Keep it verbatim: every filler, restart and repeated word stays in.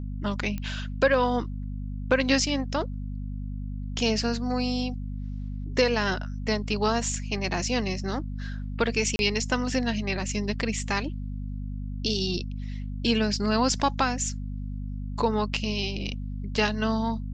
Ok, pero, pero yo siento que eso es muy de la, de antiguas generaciones, ¿no? Porque si bien estamos en la generación de cristal y, y los nuevos papás como que ya no.